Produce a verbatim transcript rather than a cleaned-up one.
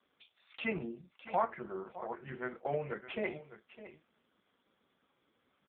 skinny, popular, or even own a cake.